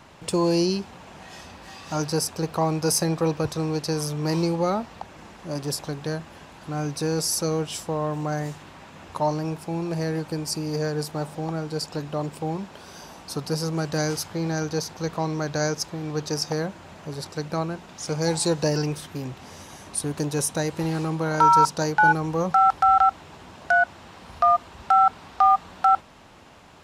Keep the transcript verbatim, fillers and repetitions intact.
to A E. I'll just click on the central button, which is menu bar. I just click there and I'll just search for my calling phone. Here you can see, here is my phone. I'll just click on phone. So this is my dial screen. I'll just click on my dial screen, which is here. I just clicked on it. So here's your dialing screen. So you can just type in your number. I'll just type a number.